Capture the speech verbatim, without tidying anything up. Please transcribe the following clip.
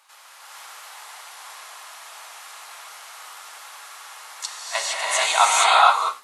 As you can see, I'm